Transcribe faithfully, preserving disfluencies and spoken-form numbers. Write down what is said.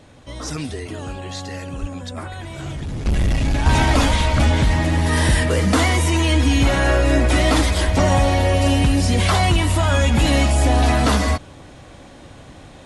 Someday you'll understand what I'm talking about. We're dancing in the open waves. You're hanging for a good time.